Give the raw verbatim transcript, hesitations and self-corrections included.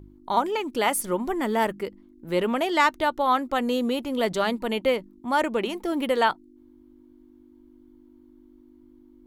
Online class ரொம்ப நல்லா இருக்கு. வெறுமனே லேப்டாப்ப ஆன் பண்ணி மீட்டிங்ல ஜாயின் பண்ணிட்டு மறுபடியும் தூங்கிடலாம்.